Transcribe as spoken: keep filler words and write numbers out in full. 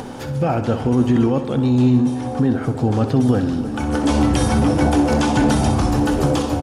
بعد خروج الوطنيين من حكومة الظل.